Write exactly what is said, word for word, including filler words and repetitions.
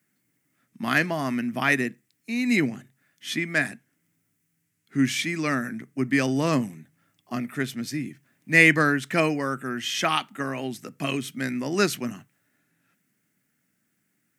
My mom invited anyone she met who she learned would be alone on Christmas Eve. Neighbors, co-workers, shop girls, the postman, the list went on.